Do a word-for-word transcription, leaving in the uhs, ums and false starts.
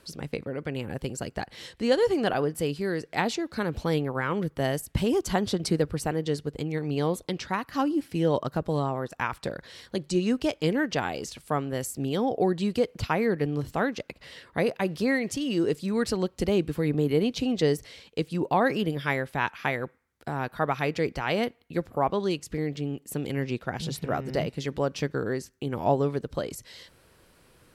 is my favorite, a banana, things like that. The other thing that I would say here is as you're kind of playing around with this, pay attention to the percentages within your meals and track how you feel a couple of hours after. Like, do you get energized from this meal or do you get tired and lethargic, right? I guarantee you, if you were to look today before you made any changes, if you are eating higher fat, higher Uh, carbohydrate diet, you're probably experiencing some energy crashes mm-hmm. throughout the day because your blood sugar is, you know, all over the place.